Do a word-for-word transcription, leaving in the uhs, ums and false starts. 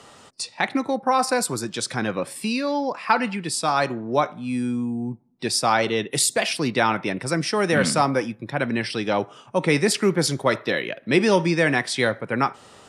technical process? Was it just kind of a feel? How did you decide what you decided, especially down at the end? Because I'm sure there mm. are some that you can kind of initially go, okay, this group isn't quite there yet. Maybe they'll be there next year, but they're not